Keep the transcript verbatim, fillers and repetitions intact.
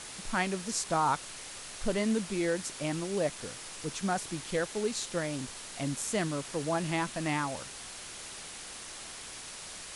a pint of the stock, put in the beards and the liquor, which must be carefully strained, and simmer for one half an hour.